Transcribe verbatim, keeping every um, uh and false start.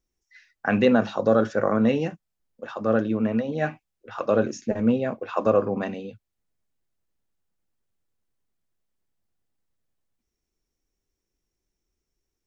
عندنا الحضارة الفرعونية والحضارة اليونانية والحضارة الإسلامية والحضارة الرومانية.